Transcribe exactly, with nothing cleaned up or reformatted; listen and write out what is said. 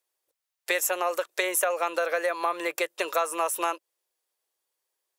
Персоналдык пенсия алгандарга эле мамлекеттин казынасынан